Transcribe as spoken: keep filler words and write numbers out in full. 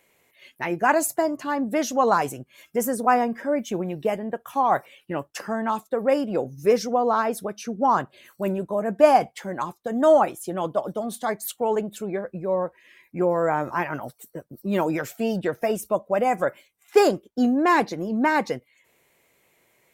Now you got to spend time visualizing. This is why I encourage you when you get in the car, you know, turn off the radio, visualize what you want. When you go to bed, turn off the noise. You know, don't, don't start scrolling through your, your, your, um, I don't know, you know, your feed, your Facebook, whatever. Think, imagine, imagine.